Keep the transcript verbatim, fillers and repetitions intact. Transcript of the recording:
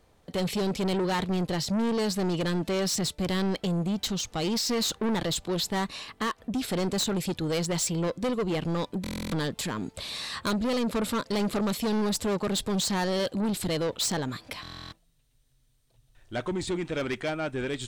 La detención tiene lugar mientras miles de migrantes esperan en dichos países una respuesta a diferentes solicitudes de asilo del gobierno de Donald Trump. Amplía la, informa- la información nuestro corresponsal Wilfredo Salamanca. La Comisión Interamericana de Derechos